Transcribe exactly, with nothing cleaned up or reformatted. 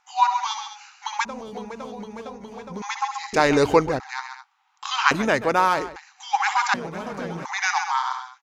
มึงมึงไม่ต้องมึงไม่ต้องมึงไม่ต้องมึงไม่ต้องใจเลยคนแบบนี้คือหาที่ไหนก็ได้กูไม่เข้าใจมึงไม่เข้าใจมึงไม่ได้หรอก